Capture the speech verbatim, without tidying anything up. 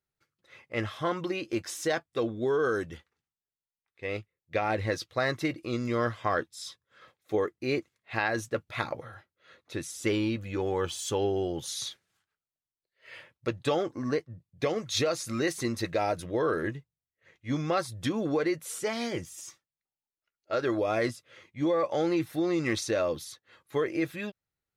and humbly accept the word, okay, God has planted in your hearts, for it has the power to save your souls. But don't li- don't just listen to God's word. You must do what it says. Otherwise, you are only fooling yourselves. For if you